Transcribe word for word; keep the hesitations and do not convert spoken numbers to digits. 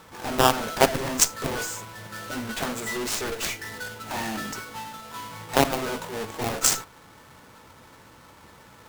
among evidence both in terms of research and analytical reports.